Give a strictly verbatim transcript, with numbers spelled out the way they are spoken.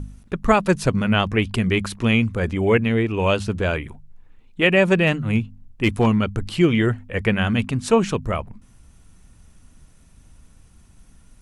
The profits of monopoly can be explained by the ordinary laws of value, yet evidently they form a peculiar economic and social problem.